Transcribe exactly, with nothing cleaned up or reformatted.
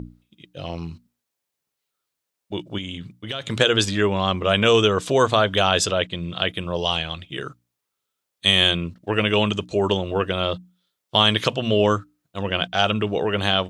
Um, we we got competitive as the year went on, but I know there are four or five guys that I can I can rely on here, and we're going to go into the portal and we're going to find a couple more, and we're going to add them to what we're going to have